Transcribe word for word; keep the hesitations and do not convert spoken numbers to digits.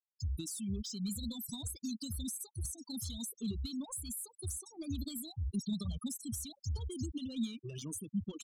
Monsieur, chez Maison d'Enfance, ils te font cent pour cent confiance et le paiement, c'est cent pour cent à la livraison. Et pendant la construction, pas de double loyer. L'agence la plus proche.